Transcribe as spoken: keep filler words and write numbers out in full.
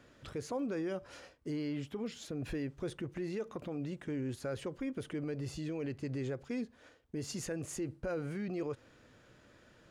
récente d'ailleurs, et justement ça me fait presque plaisir quand on me dit que ça a surpris, parce que ma décision elle était déjà prise, mais si ça ne s'est pas vu ni re...